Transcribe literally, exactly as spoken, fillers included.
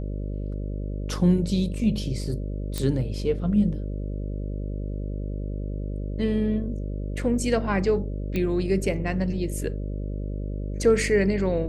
冲击具体是指哪些方面的？嗯，冲击的话，就比如一个简单的例子，就是那种